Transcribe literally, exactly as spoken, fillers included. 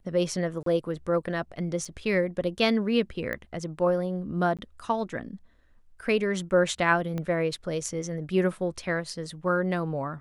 The basin of the lake was broken up and disappeared, but again reappeared as a boiling mud cauldron. Craters burst out in various places, and the beautiful terraces were no more.